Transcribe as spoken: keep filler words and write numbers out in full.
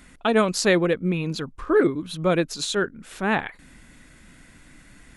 I don't say what it means or proves, but it's a certain fact.